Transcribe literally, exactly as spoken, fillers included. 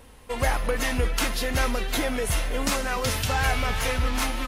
Rapper in the kitchen, I'm a chemist. And when I was five, my favorite movie